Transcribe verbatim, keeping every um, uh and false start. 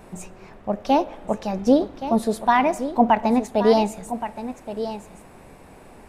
¿Por qué? Porque allí, con sus pares, comparten experiencias. Comparten experiencias.